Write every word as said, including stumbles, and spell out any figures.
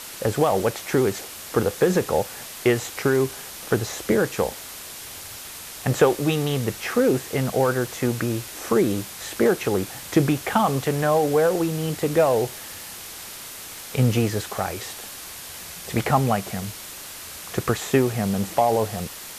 as well. What's true is for the physical is true for the spiritual. And so we need the truth in order to be free spiritually, to become, to know where we need to go in Jesus Christ, to become like Him, to pursue Him and follow Him.